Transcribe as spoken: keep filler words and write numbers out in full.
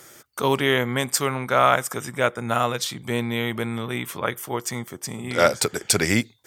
go there and mentor them guys because he got the knowledge. He been there. He been in the league for like fourteen, fifteen years. Uh, to, the, to the Heat?